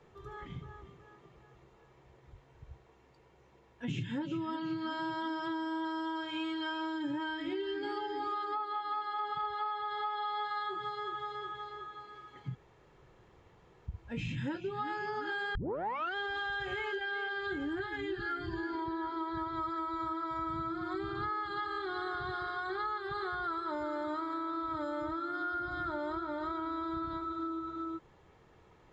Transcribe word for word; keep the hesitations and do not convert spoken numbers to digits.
أشهد أن لا إله إلا الله أشهد أن لا إله إلا